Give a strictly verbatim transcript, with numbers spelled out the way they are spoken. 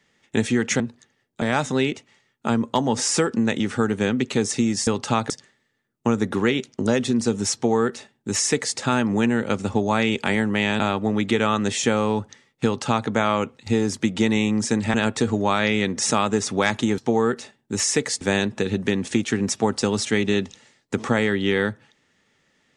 And if you're a trained athlete, I'm almost certain that you've heard of him because he's still talked one of the great legends of the sport, the six-time winner of the Hawaii Ironman. Uh, when we get on the show, he'll talk about his beginnings and heading out to Hawaii and saw this wacky sport, the sixth event that had been featured in Sports Illustrated the prior year.